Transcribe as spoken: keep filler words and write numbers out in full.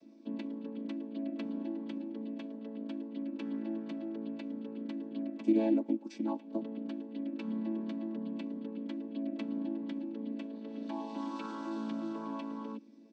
Tirello con cucinotto.